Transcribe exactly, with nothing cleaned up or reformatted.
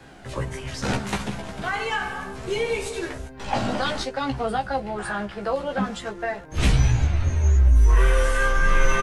Maria, biri düştü. Buradan çıkan kozak kabuğu sanki, doğrudan çöpe.